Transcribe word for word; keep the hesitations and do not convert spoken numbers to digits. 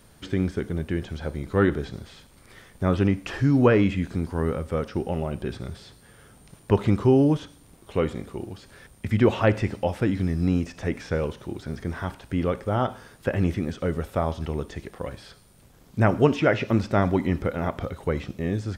things that are going to do in terms of helping you grow your business. Now, there's only two ways you can grow a virtual online business: booking calls, closing calls. If you do a high ticket offer, you're going to need to take sales calls, and it's going to have to be like that for anything that's over a thousand dollar ticket price. Now, once you actually understand what your input and output equation is, there's